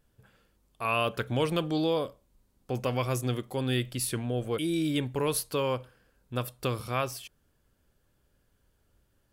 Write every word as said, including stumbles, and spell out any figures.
А так можна було, Полтавагаз не виконує якісь умови, і їм просто Нафтогаз